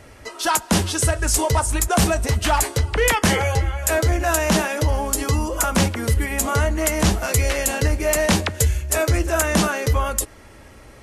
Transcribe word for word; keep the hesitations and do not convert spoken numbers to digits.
Shot, she said the sofa slip, just let it drop. Baby, every night I hold you, I make you scream my name again and again. Every time I fuck.